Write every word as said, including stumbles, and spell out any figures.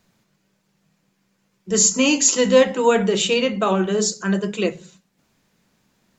The snake slithered toward the shaded boulders under the cliff.